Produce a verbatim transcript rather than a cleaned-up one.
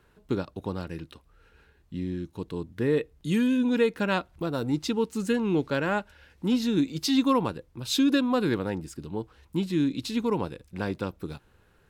プが行われるということで、夕暮れからまだ日没前後からにじゅういちじ頃まで、まあ、終電までではないんですけどもにじゅういちじ頃までライトアップが